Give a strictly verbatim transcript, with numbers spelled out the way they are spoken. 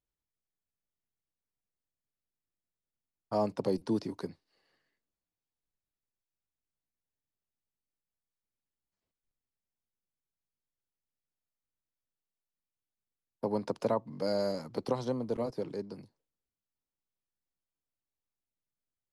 اه انت بيتوتي وكده. طب وانت بتلعب آه، بتروح جيم دلوقتي ولا ايه الدنيا؟